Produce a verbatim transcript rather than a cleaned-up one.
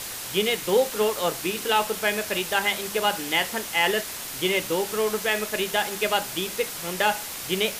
जिन्हें दो करोड़ और बीस लाख रुपए में खरीदा है। इनके बाद नेथन एलिस जिन्हें दो करोड़ रुपए में खरीदा। इनके बाद दीपक होंडा जिन्हें